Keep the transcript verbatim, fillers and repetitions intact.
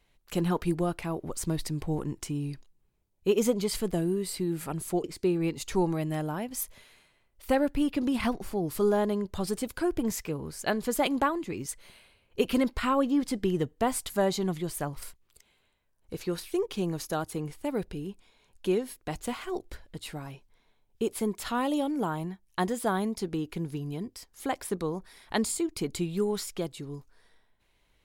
can help you work out what's most important to you. It isn't just for those who've unfortunately experienced trauma in their lives. Therapy can be helpful for learning positive coping skills and for setting boundaries. It can empower you to be the best version of yourself. If you're thinking of starting therapy, give BetterHelp a try. It's entirely online and designed to be convenient, flexible, and suited to your schedule.